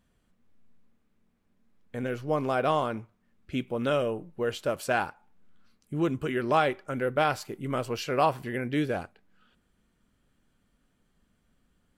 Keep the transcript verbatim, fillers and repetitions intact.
and there's one light on, people know where stuff's at. You wouldn't put your light under a basket. You might as well shut it off if you're going to do that.